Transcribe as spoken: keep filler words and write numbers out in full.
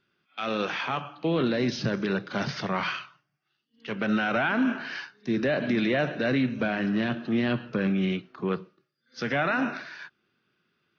Al-haqqu laisa bil kathrah. Kebenaran tidak dilihat dari banyaknya pengikut. Sekarang